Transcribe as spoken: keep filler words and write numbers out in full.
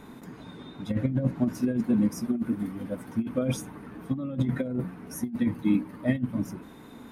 Jackendorf considers the lexicon to be made of three parts: phonological, syntactic, and conceptual.